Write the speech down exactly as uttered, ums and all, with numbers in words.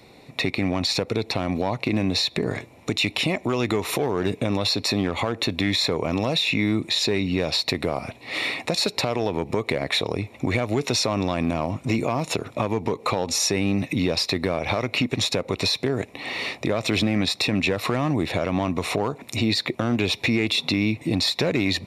taking one step at a time, walking in the Spirit. But you can't really go forward unless it's in your heart to do so, unless you say yes to God. That's the title of a book, actually. We have with us online now the author of a book called Saying Yes to God, How to Keep in Step with the Spirit. The author's name is Tim Jeffreon. We've had him on before. He's earned his P H D in studies